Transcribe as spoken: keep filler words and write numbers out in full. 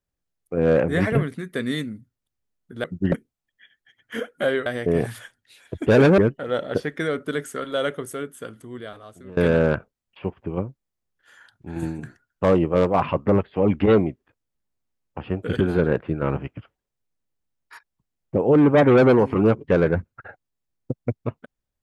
آه، هي حاجه من امريكا. الاثنين التانيين. لا. دي ايوه هي كده. آه، فعلا بجد. انا عشان كده قلت لك سؤال له علاقه بسؤال انت سالته لي على عاصمه كندا. آه، شفت بقى. مم. طيب انا بقى هحضر لك سؤال جامد، عشان انت كده زنقتيني على فكره. طب قول لي بقى الرياضه الوطنيه في كندا.